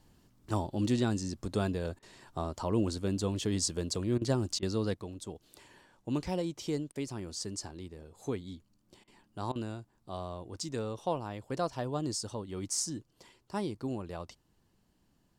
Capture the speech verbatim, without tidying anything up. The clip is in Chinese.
哦，我们就这样子不断的呃讨论五十分钟，休息十分钟，用这样的节奏在工作。我们开了一天非常有生产力的会议。然后呢，呃，我记得后来回到台湾的时候，有一次他也跟我聊天。